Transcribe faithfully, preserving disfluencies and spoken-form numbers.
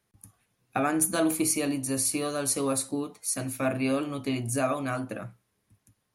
Abans de l'oficialització del seu escut, Sant Ferriol n'utilitzava un altre.